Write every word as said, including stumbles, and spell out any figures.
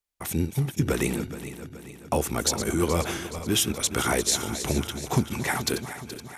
und Überlingen. Aufmerksame Hörer wissen das bereits vom Punkt Kundenkarte.